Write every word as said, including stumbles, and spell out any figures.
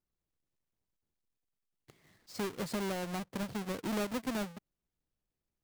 Sí, eso es lo más trágico. Y lo otro que nos